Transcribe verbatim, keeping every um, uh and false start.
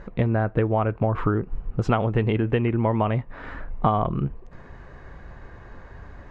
in that they wanted more fruit. That's not what they needed. They needed more money. Um,